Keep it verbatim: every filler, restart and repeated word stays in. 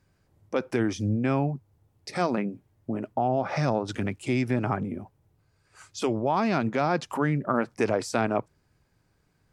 But there's no telling when all hell is going to cave in on you. So why on God's green earth did I sign up?